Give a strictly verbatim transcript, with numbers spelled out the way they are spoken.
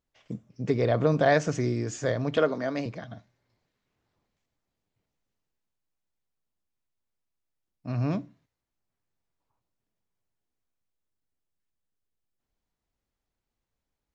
Te quería preguntar eso, si se ve mucho la comida mexicana. Ujú.